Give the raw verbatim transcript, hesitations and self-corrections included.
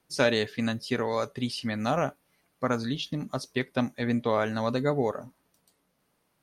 Швейцария финансировала три семинара по различным аспектам эвентуального договора.